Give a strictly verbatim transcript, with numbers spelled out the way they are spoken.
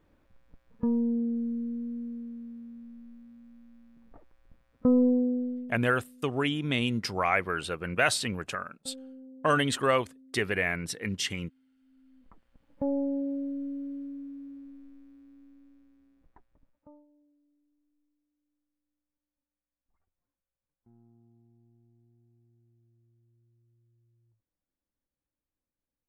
And there are three main drivers of investing returns: earnings growth, dividends, and change.